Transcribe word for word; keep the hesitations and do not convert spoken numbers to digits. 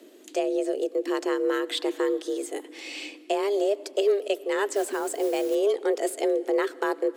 der Jesuitenpater Marc Stephan Giese. Er lebt im Ignatiushaus in Berlin und ist im benachbarten